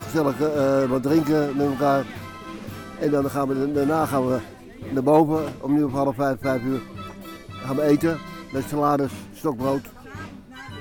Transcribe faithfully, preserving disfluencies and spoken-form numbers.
gezellig uh, wat drinken met elkaar. En dan gaan we, daarna gaan we naar boven, om nu op half vijf, vijf uur. Dan gaan we eten met salades, stokbrood.